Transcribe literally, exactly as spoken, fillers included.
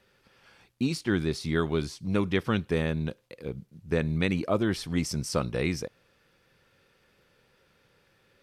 Easter this year was no different than, uh, than many other recent Sundays.